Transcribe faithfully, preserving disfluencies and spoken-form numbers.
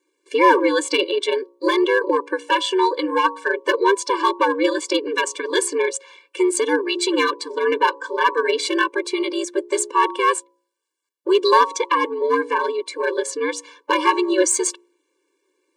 If you're a real estate agent, lender, or professional in Rockford that wants to help our real estate investor listeners, consider reaching out to learn about collaboration opportunities with this podcast. We'd love to add more value to our listeners by having you assist